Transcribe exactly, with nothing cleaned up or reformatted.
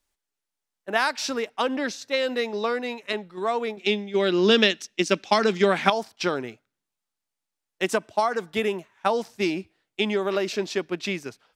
And actually understanding, learning, and growing in your limits is a part of your health journey. It's a part of getting healthy in your relationship with Jesus.